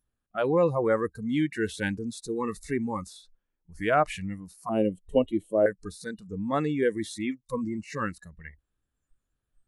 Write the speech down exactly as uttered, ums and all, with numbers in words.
I will, however, commute your sentence to one of three months, with the option of a fine of twenty-five percent of the money you have received from the insurance company.